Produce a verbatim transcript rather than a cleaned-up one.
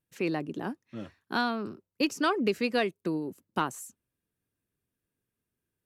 Fail ಆಗಿಲ್ಲ. It's not difficult to pass.